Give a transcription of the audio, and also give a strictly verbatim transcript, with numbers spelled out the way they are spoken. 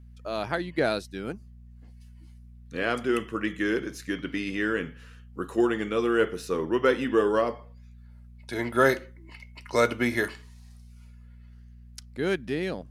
Uh, how are you guys doing? Yeah, I'm doing pretty good. It's good to be here and recording another episode. What about you, bro, Rob? Doing great. Glad to be here. Good deal.